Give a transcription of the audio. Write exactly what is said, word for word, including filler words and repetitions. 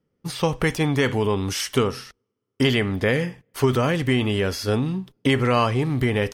sohbetinde bulunmuştur. İlimde Fudayl bin Yaz'ın İbrahim bin